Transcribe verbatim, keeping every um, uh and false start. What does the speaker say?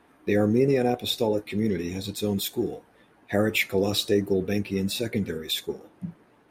The Armenian Apostolic Community has its own school, Harich Kalaste Gulbenkian Secondary School.